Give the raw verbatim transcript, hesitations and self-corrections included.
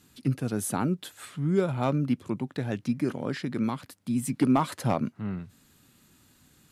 interessant. Früher haben die Produkte halt die Geräusche gemacht, die sie gemacht haben. Hm.